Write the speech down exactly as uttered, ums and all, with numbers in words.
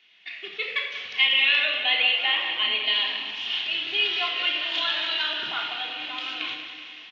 Ano, balita sa kanila. Hindi, yung pwede mo ano lang sa pag-ano lang.